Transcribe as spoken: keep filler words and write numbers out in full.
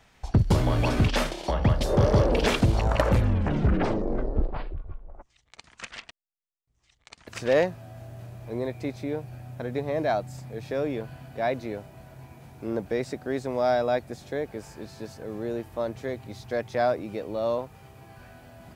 Today, I'm going to teach you how to do handouts, or show you, guide you. And the basic reason why I like this trick is it's just a really fun trick. You stretch out, you get low,